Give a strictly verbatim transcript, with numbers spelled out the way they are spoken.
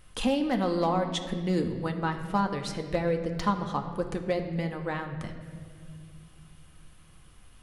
came in a large canoe when my fathers had buried the tomahawk with the red men around them.